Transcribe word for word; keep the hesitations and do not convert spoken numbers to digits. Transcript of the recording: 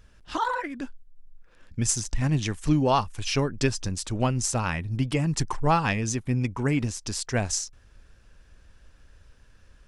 Hide! Missus Tanager flew off a short distance to one side and began to cry as if in the greatest distress.